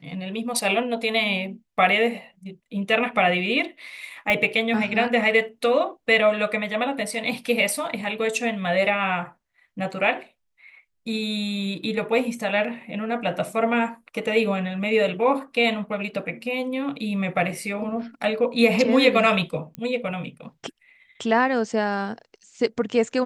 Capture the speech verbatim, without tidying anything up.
en el mismo salón, no tiene paredes di- internas para dividir. Hay pequeños, hay Ajá. grandes, hay de todo, pero lo que me llama la atención es que eso es algo hecho en madera natural y, y lo puedes instalar en una plataforma, ¿qué te digo? En el medio del bosque, en un pueblito pequeño y me pareció Uf, algo, y es muy chévere. económico, muy económico. Claro, o sea, se- porque es que